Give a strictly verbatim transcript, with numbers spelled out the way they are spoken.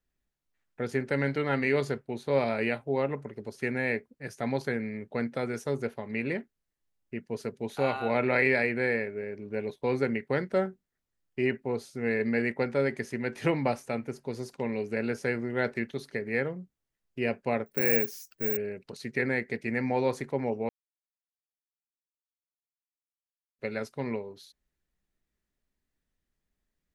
Recientemente un amigo se puso ahí a jugarlo porque pues tiene, estamos en cuentas de esas de familia y pues se puso a Ah, jugarlo ahí, ahí de, de, de los juegos de mi cuenta y pues eh, me di cuenta de que sí metieron bastantes cosas con los D L C gratuitos que dieron y aparte este pues sí tiene que tiene modo así como vos peleas con los